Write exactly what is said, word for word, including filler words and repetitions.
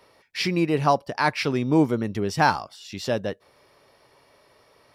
she needed help to actually move him into his house. She said that